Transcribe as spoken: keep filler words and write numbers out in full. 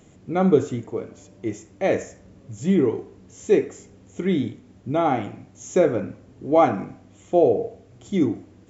Number sequence is S zero six three nine seven one four Q